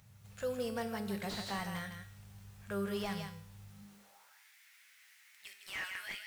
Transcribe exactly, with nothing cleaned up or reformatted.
พรุ่งนี้มันวันหยุดราชการนะรู้หรือยัง